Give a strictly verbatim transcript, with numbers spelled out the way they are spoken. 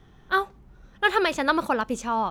เอ้าแล้วทำไมฉันต้องเป็นคนรับผิดชอบ